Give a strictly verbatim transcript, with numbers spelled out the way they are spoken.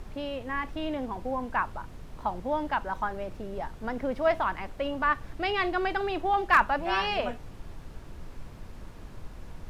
ที่หน้าที่หนึ่งของผู้กำกับอะของผู้กำกับละครเวทีอะมันคือช่วยสอน acting ป่ะไม่งั้นก็ไม่ต้องมีผู้กำกับป่ะพี่